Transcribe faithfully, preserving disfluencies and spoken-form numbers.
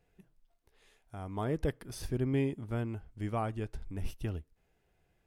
Majetek z firmy ven vyvádět nechtěli.